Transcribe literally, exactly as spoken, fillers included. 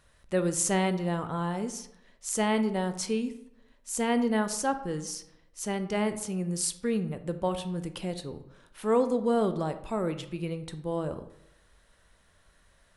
There was sand in our eyes, sand in our teeth, sand in our suppers, sand dancing in the spring at the bottom of the kettle, for all the world like porridge beginning to boil.